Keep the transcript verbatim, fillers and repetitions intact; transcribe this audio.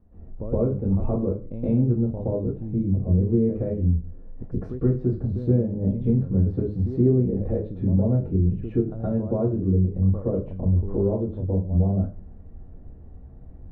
Both in public and in the closet, he, on every occasion, expressed his concern that gentlemen so sincerely attached to monarchy should unadvisedly encroach on the prerogative of the monarch.